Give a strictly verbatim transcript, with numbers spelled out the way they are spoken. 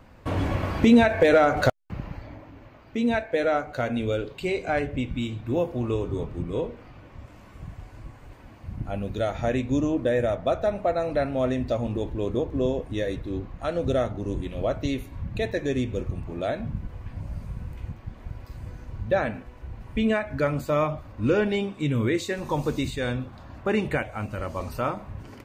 Pingat Perak Pingat Perak Carnival K I P P dua ribu dua puluh, Anugerah Hari Guru Daerah Batang Padang dan Mualim tahun dua ribu dua puluh, iaitu Anugerah Guru Inovatif kategori berkumpulan, dan Pingat Gangsa Learning Innovation Competition peringkat antarabangsa